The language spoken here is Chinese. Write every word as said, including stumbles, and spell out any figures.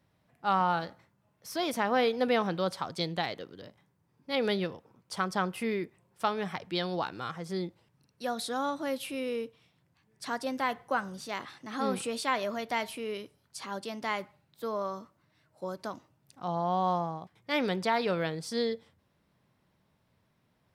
呃，所以才会那边有很多潮间带，对不对？那你们有常常去芳苑海边玩吗？还是有时候会去潮间带逛一下，然后学校也会带去潮间带做活动。哦，那你们家有人是